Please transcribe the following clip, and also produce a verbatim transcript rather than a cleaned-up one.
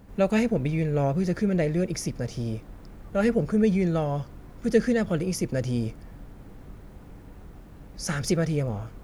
แล้วก็ให้ผมไปยืนรอเพื่อจะขึ้นบันไดเลื่อนอีกสิบนาทีแล้วให้ผมขึ้นไปยืนรอเพื่อจะขึ้นแอร์พอร์ตลิงก์อีกสิบนาทีสามสิบนาทีหรอ